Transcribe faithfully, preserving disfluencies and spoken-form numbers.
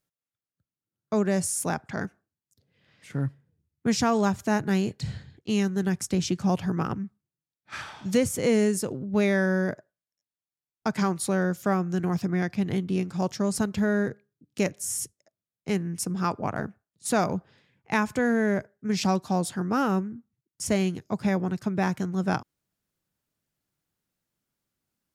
Otis slapped her. Sure. Michelle left that night, and the next day she called her mom. This is where a counselor from the North American Indian Cultural Center gets in some hot water. So after Michelle calls her mom saying, okay, I want to come back and live out.